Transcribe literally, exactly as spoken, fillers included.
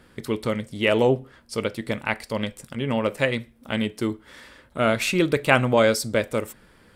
it will turn it yellow so that you can act on it. And you know that, hey, I need to uh, shield the canvas better.